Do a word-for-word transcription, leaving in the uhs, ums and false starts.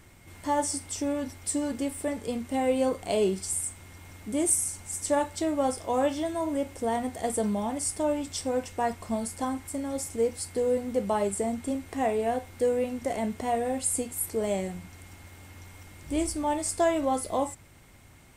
passed through two different imperial ages. This structure was originally planned as a monastery church by Constantinos Lips during the Byzantine period during the Emperor Sixth Leon. This monastery was of